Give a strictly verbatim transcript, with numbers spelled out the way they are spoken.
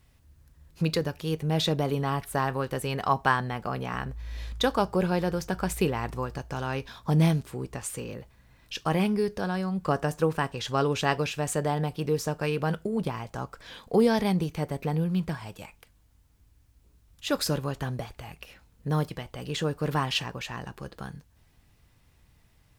Micsoda két mesebeli nátszál volt az én apám meg anyám. Csak akkor hajladoztak, ha szilárd volt a talaj, ha nem fújt a szél. S a rengő talajon, katasztrófák és valóságos veszedelmek időszakaiban úgy álltak, olyan rendíthetetlenül, mint a hegyek. Sokszor voltam beteg, nagy beteg, és olykor válságos állapotban.